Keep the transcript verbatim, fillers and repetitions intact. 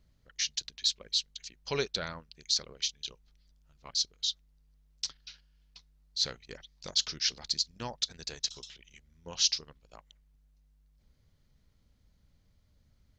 direction to the displacement. If you pull it down, the acceleration is up, and vice versa. So yeah, that's crucial. That is not in the data booklet. You must remember that one.